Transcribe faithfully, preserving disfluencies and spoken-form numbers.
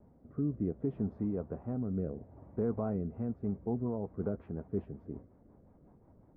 improve the efficiency of the hammer mill, thereby enhancing overall production efficiency.